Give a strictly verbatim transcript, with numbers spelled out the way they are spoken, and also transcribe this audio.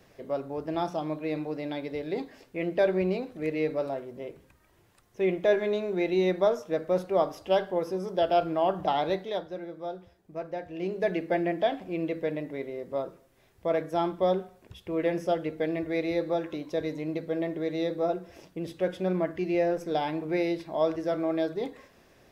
ಬೋಧನಾ ಸಾಮಗ್ರಿ ಎಂಬುದು ಏನಾಗಿದೆ ಇಲ್ಲಿ ಇಂಟರ್ವಿನಿಂಗ್ ವೇರಿಯೇಬಲ್ ಆಗಿದೆ. So intervening variables refers to abstract processes that are not directly ಅಬ್ಸರ್ವೇಬಲ್ but that link the dependent and independent variable. For example, students are dependent variable, teacher is independent variable, instructional materials, language, all these are known as the